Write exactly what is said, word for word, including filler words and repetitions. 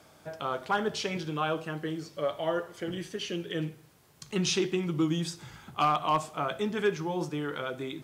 uh, climate change denial campaigns uh, are fairly efficient in, in shaping the beliefs uh, of uh, individuals. They're, uh, they